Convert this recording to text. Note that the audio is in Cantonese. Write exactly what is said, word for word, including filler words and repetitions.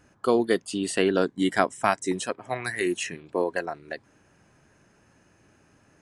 高嘅致死率以及發展出空氣傳播嘅能力